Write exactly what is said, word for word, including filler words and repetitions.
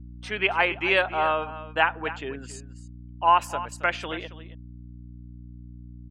to the idea of that which is awesome, especially